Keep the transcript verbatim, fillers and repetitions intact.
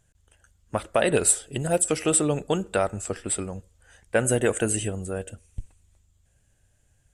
Macht beides, Inhaltsverschlüsselung und Datenverschlüsselung, dann seid ihr auf der sicheren Seite.